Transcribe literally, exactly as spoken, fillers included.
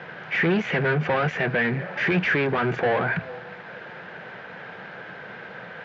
three seven four seven three three one four.